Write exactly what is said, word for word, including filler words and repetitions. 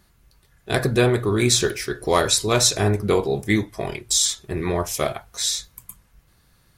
Academic research requires less anecdotal viewpoints and more facts.